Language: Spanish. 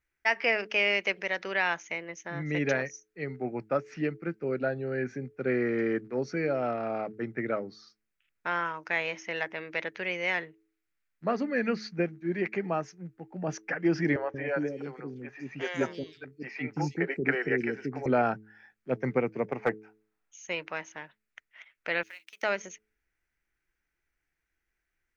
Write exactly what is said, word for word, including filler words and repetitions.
¿Ya qué, qué temperatura hace en esas Mira, e- fechas? en Bogotá siempre todo el año es entre doce a veinte grados. Ah, ok, es la temperatura ideal. Más o menos, de- yo diría que más, un poco más cálido sería más ideal entre unos diecisiete a Mm, unos veinticinco, cre- creería que esa es como la, la temperatura perfecta. sí, puede ser. Pero el fresquito a veces